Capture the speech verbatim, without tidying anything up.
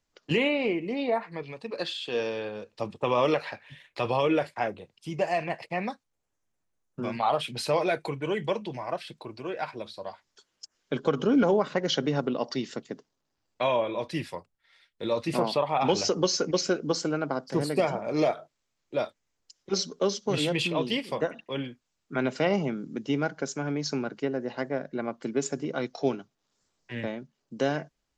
ليه ليه يا احمد ما تبقاش آه، طب طب اقول لك ح... طب هقول لك حاجه في بقى نا- خامه. مم. ما اعرفش، بس هو لا الكوردروي برضو ما اعرفش، الكوردروي احلى بصراحه. الكوردروي اللي هو حاجة شبيهة بالقطيفة كده. اه القطيفه، القطيفه اه، بصراحه بص احلى. بص بص بص اللي انا بعتها لك دي. شفتها، لا لا، اصبر, اصبر مش يا مش ابني قطيفه ده. قول. ما انا فاهم، دي ماركة اسمها ميسون مارجيلا، دي حاجة لما بتلبسها دي ايقونة. مم. فاهم ده؟